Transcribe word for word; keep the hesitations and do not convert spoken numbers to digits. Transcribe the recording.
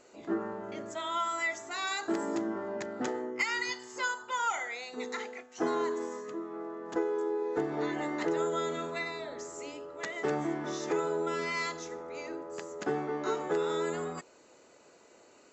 It's all ersatz, and it's so boring I could plot. I don't, I don't want to wear sequins, show my attributes. I want to